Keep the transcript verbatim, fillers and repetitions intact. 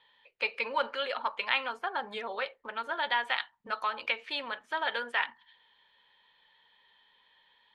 cái cái nguồn tư liệu học tiếng Anh nó rất là nhiều ấy, và nó rất là đa dạng. Nó có những cái phim mà rất là đơn giản.